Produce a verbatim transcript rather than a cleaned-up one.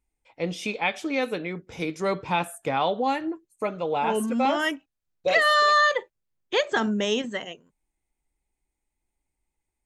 And she actually has a new Pedro Pascal one from The Last oh of Us. Oh my God! It's amazing.